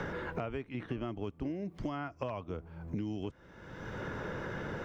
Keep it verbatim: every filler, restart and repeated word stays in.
avec écrivain breton point org. Nous